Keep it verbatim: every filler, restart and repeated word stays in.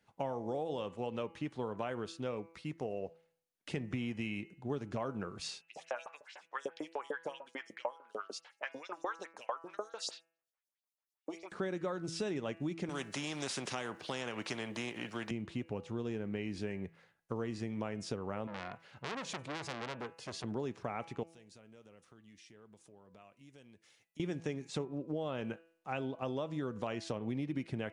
our role of, well, no, people are a virus. No, people can be the, we're the gardeners. Yeah, we're the people here called to be the gardeners. And when we're the gardeners, we can create a garden city. Like, we can redeem this entire planet. We can indeed redeem people. It's really an amazing, amazing mindset around that. I want to shift gears a little bit to some really practical things I know that I've heard you share before about even, even things. So one, I, I love your advice on we need to be connected